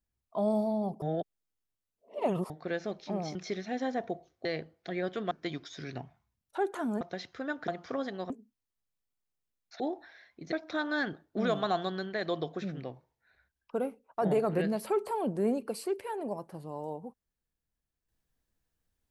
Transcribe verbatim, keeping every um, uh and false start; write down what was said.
어. 어. 회로? 어 그래서 어. 김치를 살살살 볶을 때 아 얘가 좀 말 때 육수를 넣어. 설탕은? 맞다 싶으면 그 많이 풀어진 것 같 고 이제 설탕은 우리 응. 엄마는 안 넣는데 넌 넣고 싶으면 응. 넣어. 그래? 아, 어 내가 그래 맨날 설탕을 넣으니까 실패하는 것 같아서. 혹